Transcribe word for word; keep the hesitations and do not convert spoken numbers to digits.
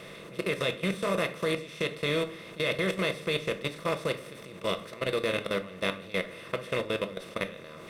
It's like, you saw that crazy shit too? Yeah, here's my spaceship. These cost like fifty bucks. I'm gonna go get another one down here. I'm just gonna live on this planet now.